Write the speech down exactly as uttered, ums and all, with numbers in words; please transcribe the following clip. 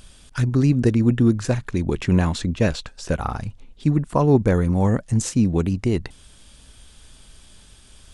"I believe that he would do exactly what you now suggest," said I. "He would follow Barrymore and see what he did."